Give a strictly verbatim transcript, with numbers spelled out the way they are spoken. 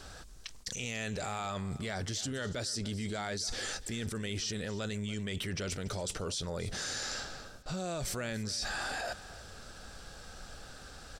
And um, yeah, just doing our best to give you guys the information and letting you make your judgment calls personally. Uh, friends,